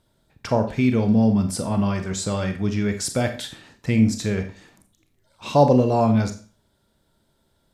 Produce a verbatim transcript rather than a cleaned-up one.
torpedo moments on either side? Would you expect things to hobble along as